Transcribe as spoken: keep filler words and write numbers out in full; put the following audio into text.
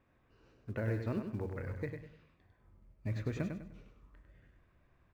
Direction হ'ব পাৰে। Okay, next question,